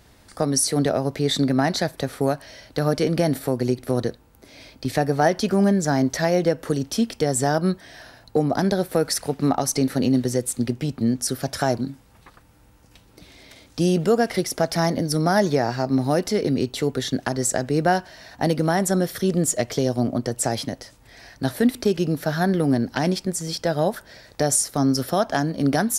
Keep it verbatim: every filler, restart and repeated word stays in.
Kommission der Europäischen Gemeinschaft hervor, der heute in Genf vorgelegt wurde. Die Vergewaltigungen seien Teil der Politik der Serben, um andere Volksgruppen aus den von ihnen besetzten Gebieten zu vertreiben. Die Bürgerkriegsparteien in Somalia haben heute im äthiopischen Addis Abeba eine gemeinsame Friedenserklärung unterzeichnet. Nach fünftägigen Verhandlungen einigten sie sich darauf, dass von sofort an in ganz